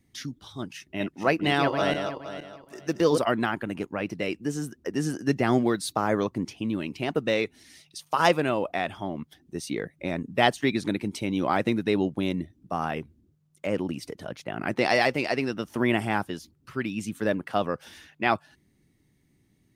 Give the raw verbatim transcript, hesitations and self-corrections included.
to punch. And right now, uh, the Bills are not going to get right today. This is this is the downward spiral continuing. Tampa Bay is five and oh at home this year, and that streak is going to continue. I think that they will win by at least a touchdown. I think I, I think I think that the three and a half is pretty easy for them to cover. Now,